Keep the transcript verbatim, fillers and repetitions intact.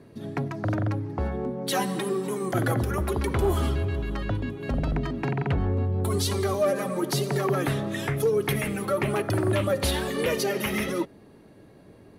Chandundumba kapuro kutupu kunchinga wala muchinga wala fotwenuka kumatunda machanga chalililo